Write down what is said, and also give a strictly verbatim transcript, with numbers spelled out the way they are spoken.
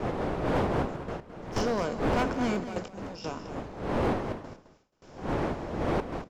джой как наебать мужа